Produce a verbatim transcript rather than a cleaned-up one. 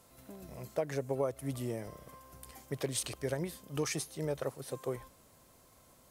Mm. Также бывает в виде металлических пирамид до шести метров высотой.